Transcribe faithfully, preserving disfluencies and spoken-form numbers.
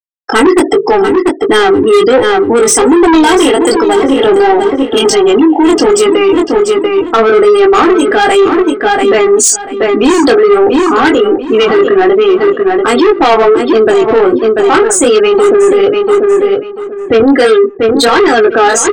கனகத்துக்கும் நாம் ஏதோ ஒரு சம்பந்தமில்லாத இடத்திற்கு வந்துகிறோமோ என்ற எண்ணம் கூட தோன்றியது தோன்றியது அவருடைய மாருதி காரை மாருதி காரை பென்ஸ் பி எம் டபிள்யூ ஆடி இவைகளுக்கு நடுவே ஐயோ பாவம் என்பதை போல் என்பதை செய்ய வேண்டியது பெண்கள் பெண் ஜான் அவர்களுக்கு